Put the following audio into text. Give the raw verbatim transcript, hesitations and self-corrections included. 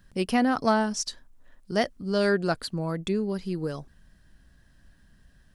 They cannot last. Let Lord Luxmore do what he will.